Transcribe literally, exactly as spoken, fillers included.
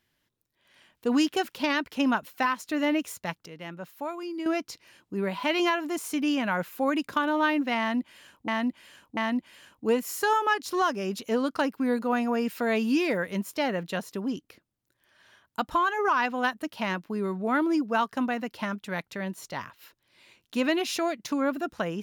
The week of camp came up faster than expected, and before we knew it, we were heading out of the city in our Ford Econoline van, and, and with so much luggage, it looked like we were going away for a year instead of just a week. Upon arrival at the camp, we were warmly welcomed by the camp director and staff. Given a short tour of the place,